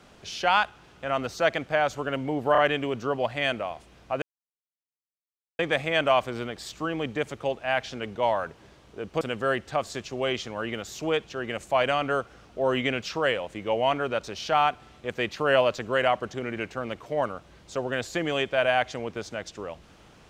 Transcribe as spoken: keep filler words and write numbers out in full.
shot, and on the second pass, we're going to move right into a dribble handoff. I think the handoff is an extremely difficult action to guard. It puts in a very tough situation where you're going to switch, or you're going to fight under, or you're going to trail. If you go under, that's a shot. If they trail, that's a great opportunity to turn the corner. So we're going to simulate that action with this next drill.